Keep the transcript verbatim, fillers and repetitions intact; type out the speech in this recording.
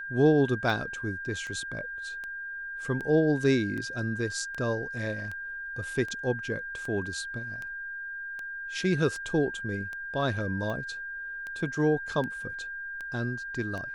walled about with disrespect. From all these and this dull air, a fit object for despair. She hath taught me, by her might, to draw comfort and delight.